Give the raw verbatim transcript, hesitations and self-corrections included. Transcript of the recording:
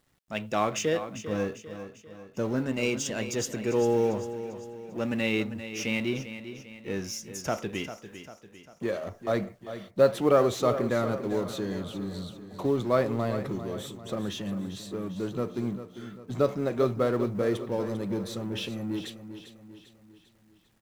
like dog shit, dog shit but, shit, but shit. the lemonade, the lemonade like just the good old lemonade, lemonade shandy, shandy is it's tough to beat. Yeah, I that's what I was sucking down at the World Series was Coors Light and Leinenkugels, summer shandies. So there's nothing, there's nothing that goes better with baseball than a good summer shandy.